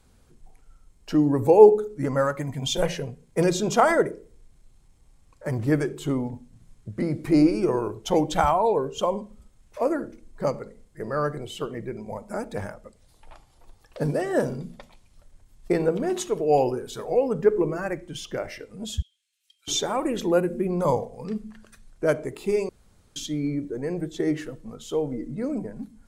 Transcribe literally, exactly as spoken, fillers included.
to revoke the American concession in its entirety and give it to B P or Total or some other company. The Americans certainly didn't want that to happen. And then, in the midst of all this, and all the diplomatic discussions, the Saudis let it be known that the king received an invitation from the Soviet Union